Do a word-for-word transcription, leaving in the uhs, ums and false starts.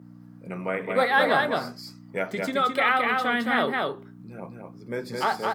And it might... Wait, hang on, hang on. Yeah, Did yeah. you not Did get, you out, get out and try and help? help? No, no. The emergency I, I,